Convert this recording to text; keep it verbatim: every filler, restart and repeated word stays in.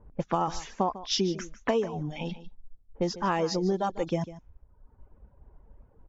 If I thought she'd fail me, his eyes lit up again.